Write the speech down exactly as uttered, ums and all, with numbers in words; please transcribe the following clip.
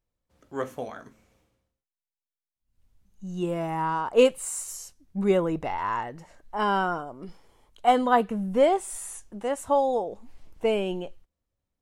reform. Yeah, it's really bad. Um, and like this, this whole thing